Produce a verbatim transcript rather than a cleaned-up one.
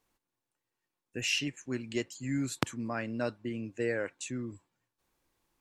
The ship will get used to my not being there, too.